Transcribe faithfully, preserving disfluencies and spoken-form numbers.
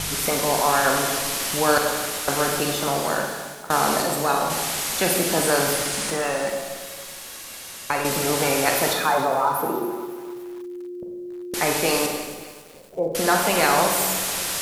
single arm work, rotational work um, as well, just because of the body's moving at such high velocity. I think, if nothing else,